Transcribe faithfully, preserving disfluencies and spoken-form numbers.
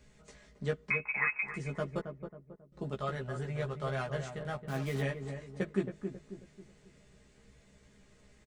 जब की सतह पर को बतौर नजरिया बतौर आदर्श के ना अपना लिया जाए, जबकि